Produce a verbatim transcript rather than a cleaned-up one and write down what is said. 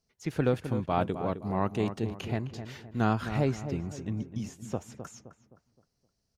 Sie verläuft vom Badeort Margate in Kent nach Hastings in East Sussex.